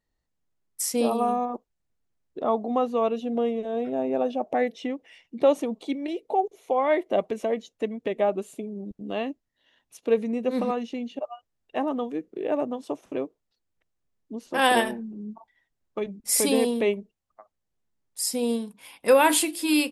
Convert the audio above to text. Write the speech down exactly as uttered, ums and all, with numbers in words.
Sim. Ela algumas horas de manhã e aí ela já partiu. Então, assim, o que me conforta, apesar de ter me pegado assim, né, desprevenida, é Uhum. falar, gente, ela, ela não vive, ela não sofreu, não sofreu, É, foi, foi de sim. repente. Sim, eu acho que